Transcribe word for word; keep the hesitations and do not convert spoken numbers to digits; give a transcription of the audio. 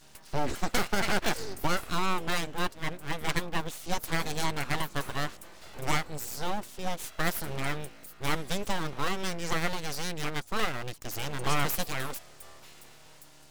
Ja, oh mein Gott, wir haben, wir haben glaube ich vier Tage hier in der Halle verbracht und wir hatten so viel Spaß und wir haben, wir haben Winter und Bäume in dieser Halle gesehen, die haben wir vorher noch nicht gesehen und das passiert ja oft.